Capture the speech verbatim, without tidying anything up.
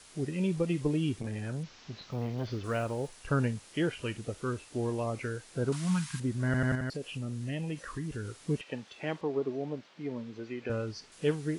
Would anybody believe, man, exclaimed Missus Rattle, turning fiercely to the first-floor lodger, that a woman could be married to such an unmanly creature, which can tamper with a woman's feelings as he does. Every